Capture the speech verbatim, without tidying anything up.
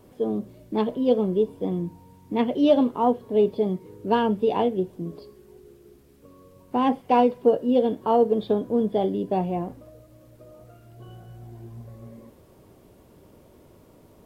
nach ihrem Wissen, nach ihrem Auftreten waren sie allwissend. Was galt vor ihren Augen schon unser lieber Herr?